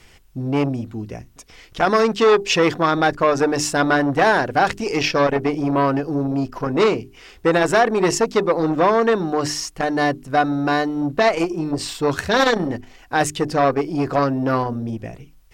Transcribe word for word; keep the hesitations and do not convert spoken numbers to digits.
نمی بودند. کما اینکه شیخ محمد کاظم سمندر وقتی اشاره به ایمان او میکنه به نظر میرسه که به عنوان مستند و منبع این سخن از کتاب ایقان نام میبره.